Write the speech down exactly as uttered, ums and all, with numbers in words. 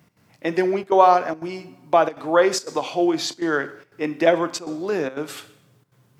And then we go out and we, by the grace of the Holy Spirit, endeavor to live